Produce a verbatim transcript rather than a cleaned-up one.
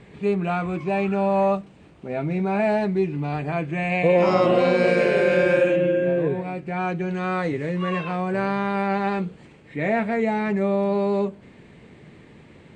שים לאבותינו בימים ההם בזמן הזה. ברוך אתה אדוני אלוהים מלך העולם שהחיינו